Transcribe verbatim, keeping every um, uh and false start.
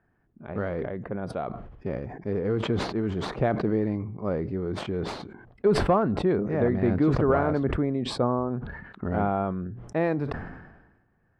I, right. I could not stop. Yeah, it, it was just it was just captivating. Like it was just it was fun too. Yeah, they, man, they goofed around in between each song, right. um, and